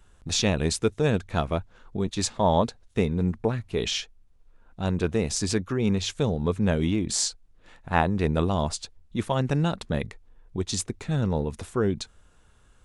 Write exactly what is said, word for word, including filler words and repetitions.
The shell is the third cover, which is hard, thin and blackish. Under this is a greenish film of no use. And in the last you find the nutmeg, which is the kernel of the fruit.